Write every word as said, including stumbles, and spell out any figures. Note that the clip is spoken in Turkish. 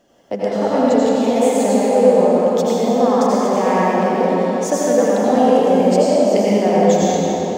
ve daha önceki Guinness rekoru iki bin on altıdaki değerleri sıfır nokta on yedi derece üzerinde ölçüldü.